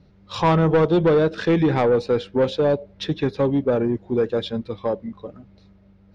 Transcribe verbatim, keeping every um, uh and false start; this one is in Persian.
خانواده باید خیلی حواسش باشد چه کتابی برای کودکش انتخاب می‌کند.